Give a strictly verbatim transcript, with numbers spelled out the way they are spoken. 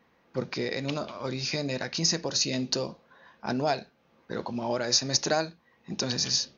porque en un origen era quince por ciento anual, pero como ahora es semestral, entonces es